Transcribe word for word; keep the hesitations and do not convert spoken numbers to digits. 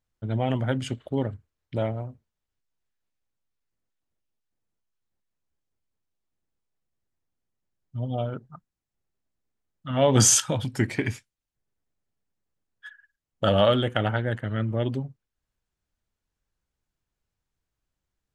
يا جماعة أنا ما بحبش الكورة ده. اه. آه، بالظبط كده. طب هقول لك على حاجة كمان برضو.